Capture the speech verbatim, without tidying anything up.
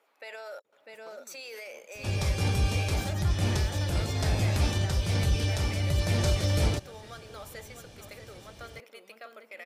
Pero, pero sí, de... Eh, no sé si supiste que tuvo un montón de crítica porque era